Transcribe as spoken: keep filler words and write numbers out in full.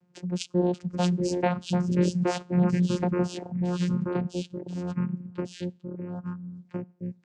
The school to find the steps of this back morning.